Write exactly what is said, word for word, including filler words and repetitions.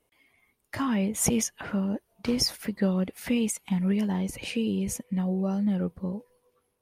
Kyle sees her disfigured face and realizes she is now vulnerable.